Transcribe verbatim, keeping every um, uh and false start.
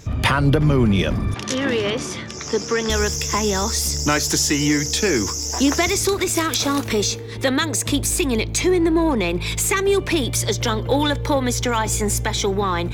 Pandemonium. Here he is, the bringer of chaos. Nice to see you too. You better sort this out sharpish. The monks keep singing at two in the morning. Samuel Pepys has drunk all of poor Mister Ison's special wine,